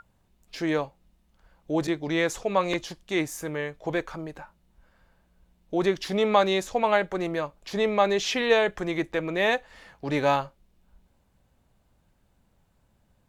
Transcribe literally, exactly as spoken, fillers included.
주여, 오직 우리의 소망이 주께 있음을 고백합니다. 오직 주님만이 소망할 뿐이며 주님만이 신뢰할 뿐이기 때문에 우리가